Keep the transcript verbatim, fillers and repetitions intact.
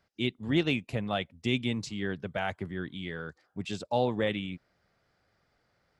it really can like dig into your, the back of your ear, which is already